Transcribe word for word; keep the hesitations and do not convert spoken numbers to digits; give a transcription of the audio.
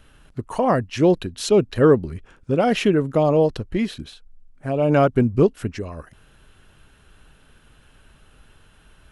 The car jolted so terribly that I should have gone all to pieces, had I not been built for jarring.